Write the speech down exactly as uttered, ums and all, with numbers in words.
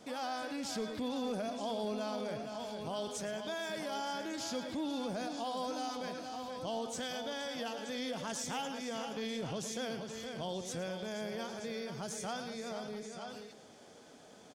यार शुकू है औला में पौछे में यार शुकू है औला में पौछे में यानी हसन यानी हुसैन पौछे में यानी हसन यानी